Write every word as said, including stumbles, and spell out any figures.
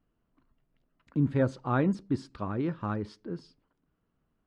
In Vers eins bis drei heißt es: